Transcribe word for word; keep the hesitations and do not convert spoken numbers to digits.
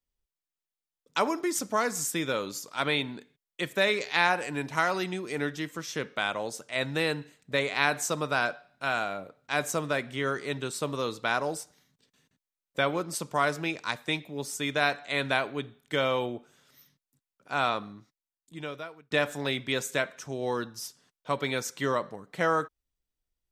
I wouldn't be surprised to see those. I mean, if they add an entirely new energy for ship battles, and then they add some of that, uh, add some of that gear into some of those battles, that wouldn't surprise me. I think we'll see that, and that would go, um, you know, that would definitely be a step towards helping us gear up more characters.